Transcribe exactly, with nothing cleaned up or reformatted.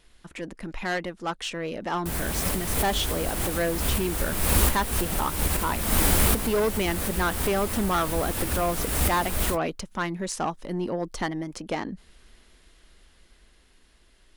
After the comparative luxury of Elmhurst, and especially of the Rose Chamber Patsy had occupied, but the old man could not fail to marvel at the girl's ecstatic joy to find herself in the old tenement again.